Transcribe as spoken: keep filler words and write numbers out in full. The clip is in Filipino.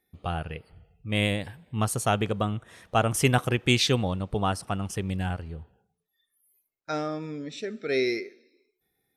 pare. May masasabi ka bang parang sinakripisyo mo nung pumasok ka ng seminaryo? Um, syempre,